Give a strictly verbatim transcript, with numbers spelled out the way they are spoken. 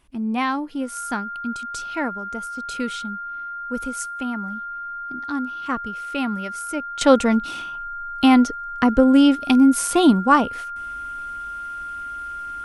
and now he is sunk into terrible destitution, with his family, an unhappy family of sick children, and, I believe, an insane wife.